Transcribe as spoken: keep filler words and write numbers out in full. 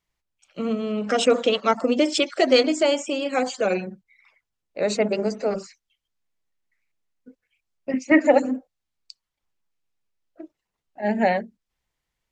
Um cachorro quente, uma comida típica deles é esse hot dog. Eu achei bem gostoso. Aham.